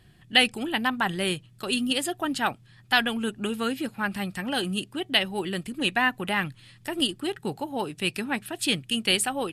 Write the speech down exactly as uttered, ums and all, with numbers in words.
Đây cũng là năm bản lề có ý nghĩa rất quan trọng, tạo động lực đối với việc hoàn thành thắng lợi nghị quyết Đại hội lần thứ mười ba của Đảng, các nghị quyết của Quốc hội về kế hoạch phát triển kinh tế xã hội